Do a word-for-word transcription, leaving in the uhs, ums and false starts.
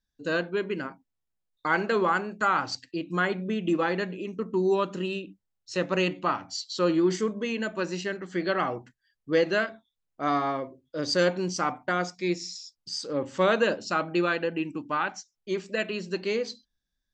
third webinar, under one task, it might be divided into two or three separate parts. So you should be in a position to figure out whether uh, a certain subtask is uh, further subdivided into parts. If that is the case,